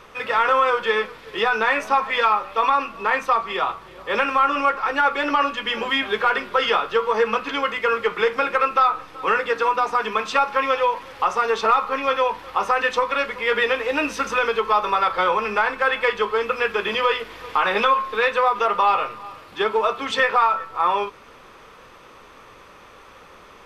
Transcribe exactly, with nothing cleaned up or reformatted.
के आणियो हुजे या नाइंसाफ़ी आहे तमामु नाइंसाफ़ी आहे इन्हनि माण्हुनि वटि अञा ॿियनि माण्हुनि जी बि मूवी रिकॉर्डिंग पई आहे जेको हे मंथलियूं वठी करे उन्हनि खे ब्लैकमेल करनि था उन्हनि खे चवनि था असांजी मंशियात खणी वञो असांजो शराब खणी वञो असांजे छोकिरे बि कीअं बि इन्हनि इन्हनि सिलसिले में जेको आहे त माना खयो हुन नाइनकारी कई जेको इंटरनेट ते ॾिनी वई हाणे हिन वक़्तु टे जवाबदार ॿार आहिनि जेको अतू शेख आहे ऐं